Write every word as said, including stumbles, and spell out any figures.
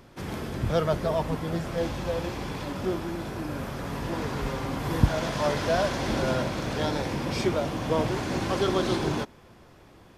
Hörmətli AFO T V izləyiciləri, gördüyünüz kimi bu yeni ailə, yəni kişi və qadın Azərbaycan